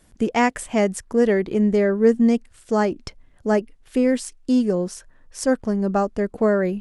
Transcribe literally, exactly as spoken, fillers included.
The axe heads glittered in their rhythmic flight, like fierce eagles circling about their quarry.